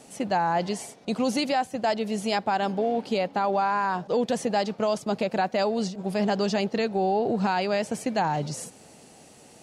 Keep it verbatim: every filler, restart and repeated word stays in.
cidades, inclusive a cidade vizinha Parambu, que é Tauá, outra cidade próxima que é Crateús, o governador já entregou o raio a essas cidades.